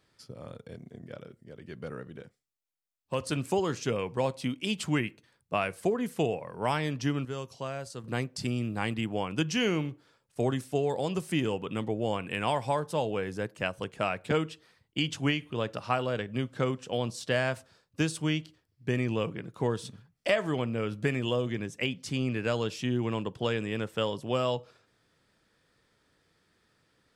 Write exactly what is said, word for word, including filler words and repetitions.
uh, and, and gotta gotta get better every day. Hudson Fuller Show, brought to you each week by forty-four Ryan Jumonville, class of nineteen ninety-one. The Jum, forty-four on the field, but number one in our hearts always at Catholic High. Coach, each week we like to highlight a new coach on staff. This week, Benny Logan. Of course, everyone knows Benny Logan is eighteen at L S U, went on to play in the N F L as well.